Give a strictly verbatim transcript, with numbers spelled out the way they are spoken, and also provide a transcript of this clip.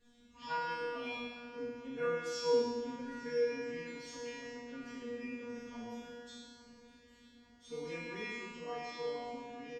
Uh, in, in their soul, even if they're in reconstruction of the country in the middle of the conflict. So we are grateful to our strong, creative